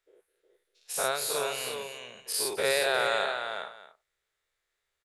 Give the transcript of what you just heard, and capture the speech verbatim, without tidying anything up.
Samsung Xperia